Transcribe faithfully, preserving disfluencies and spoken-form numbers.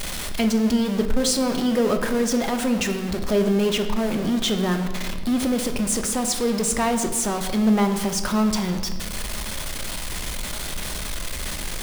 And indeed, the personal ego occurs in every dream to play the major part in each of them, even if it can successfully disguise itself in the manifest content.